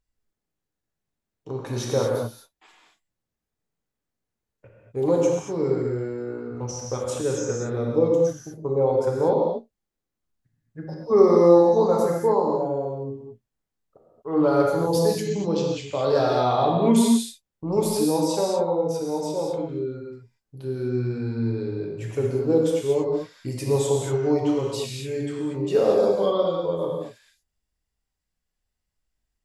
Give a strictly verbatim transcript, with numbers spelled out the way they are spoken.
Ok, je capte. Mais moi, du coup, euh, quand je suis parti, là, je suis allé à la boxe, du coup, premier entraînement. Du coup, euh, en gros, on a fait quoi? On a, on a commencé, du coup, moi, j'ai dû parler à, à Mousse. Mousse, c'est l'ancien, c'est l'ancien un peu de, de, du club de boxe, tu vois. Il était dans son bureau et tout, un petit vieux et tout. Il me dit, ah, viens par là, viens par là.